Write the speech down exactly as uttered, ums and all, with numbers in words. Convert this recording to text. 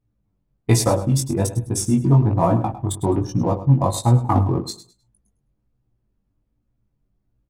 Es war dies die erste Versiegelung der neuen Apostolischen Ordnung außerhalb Hamburgs.